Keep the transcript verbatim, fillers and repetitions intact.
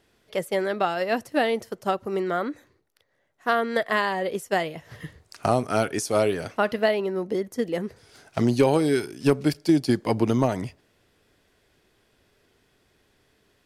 Senare bara, jag har tyvärr inte fått tag på min man. Han är i Sverige. Han är i Sverige. Har tyvärr ingen mobil tydligen. Ja, men jag, har ju, jag bytte ju typ abonnemang.